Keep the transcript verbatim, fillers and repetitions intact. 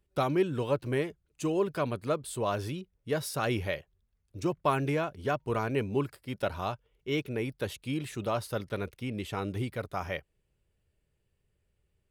تامل لغت میں چول کا مطلب سوازی یا سائی ہے، جو پانڈیا یا پرانے ملک کی طرح ایک نئی تشکیل شدہ سلطنت کی نشاندہی کرتا ہے۔